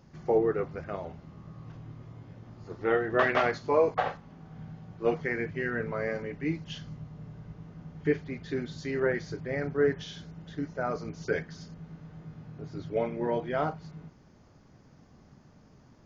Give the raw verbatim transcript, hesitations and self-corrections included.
forward of the helm. It's a very, very nice boat, located here in Miami Beach. fifty-two Sea Ray Sedan Bridge, two thousand six. This is One World Yachts.